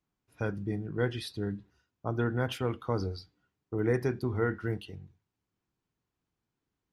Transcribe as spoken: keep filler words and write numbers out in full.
had been registered under natural causes, related to her drinking.